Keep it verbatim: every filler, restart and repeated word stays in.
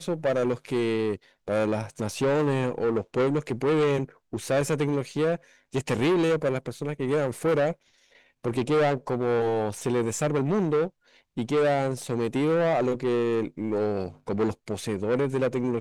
para los que, para las naciones o los pueblos que pueden usar esa tecnología, y es terrible para las personas que quedan fuera, porque quedan como se les desarma el mundo y quedan sometidos a lo que los, como los poseedores de la tecnología